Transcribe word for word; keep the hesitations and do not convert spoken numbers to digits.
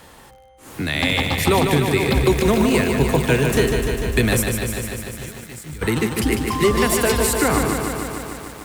Nej, klart du inte. Uppnå mer på kortare tid. Bemästra. Det är lyckligt. Bli mästare på Scrum.